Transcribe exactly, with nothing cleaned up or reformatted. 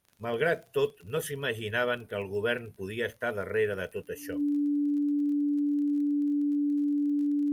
Malgrat tot, no s'imaginaven que el govern podia estar darrere de tot això.